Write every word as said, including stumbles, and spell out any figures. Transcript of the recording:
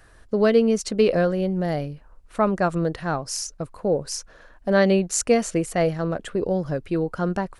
The wedding is to be early in May, from Government House, of course, and I need scarcely say how much we all hope you will come back